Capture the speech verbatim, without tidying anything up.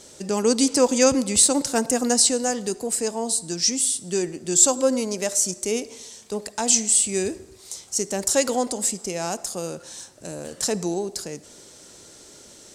dans l'auditorium du Centre international de conférences de, Juss, de, de Sorbonne Université, donc à Jussieu. C'est un très grand amphithéâtre, euh, très beau, très